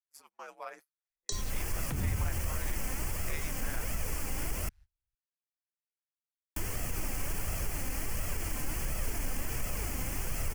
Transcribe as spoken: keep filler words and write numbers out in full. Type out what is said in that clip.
of my life. In Jesus' name I pray. Amen.